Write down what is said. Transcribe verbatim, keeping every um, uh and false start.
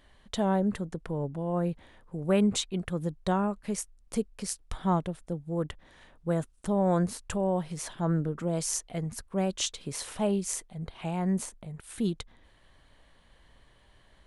time to the poor boy, who went into the darkest, thickest part of the wood, where thorns tore his humble dress and scratched his face and hands and feet.